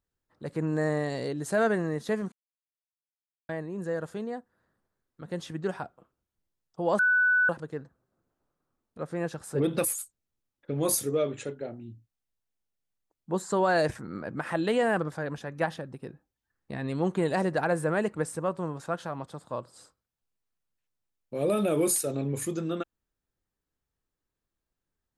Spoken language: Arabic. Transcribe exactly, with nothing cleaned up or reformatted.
لكن آه، لسبب ان شايف معينين زي رافينيا ما كانش بيديله حقه. هو اصلا راح بكده، رافينيا طب شخصيا. انت في في مصر بقى بتشجع مين؟ بص هو في- محليا انا ما بف- ما بشجعش قد كده. يعني ممكن الاهلي ده على الزمالك، بس برضه ما بتفرجش على الماتشات خالص. ولا انا بص، انا المفروض ان انا